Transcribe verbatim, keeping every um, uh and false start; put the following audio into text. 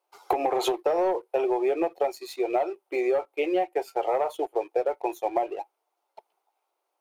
Como resultado, el gobierno transicional pidió a Kenia que cerrara su frontera con Somalia.